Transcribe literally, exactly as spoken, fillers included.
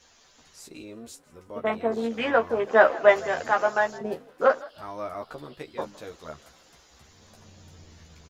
Seems the body eventually is relocated when the government needs it. I'll, uh, I'll come and pick you up too, Clem.